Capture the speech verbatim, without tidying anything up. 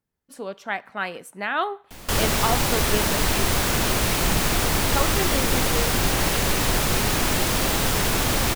to attract clients now and also give them coaching businesses.